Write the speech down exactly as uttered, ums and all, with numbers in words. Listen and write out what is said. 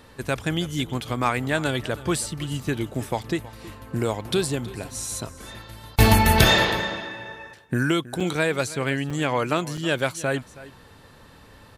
cet après-midi contre Marignane avec la possibilité de conforter leur deuxième place. Le congrès va se réunir lundi à Versailles.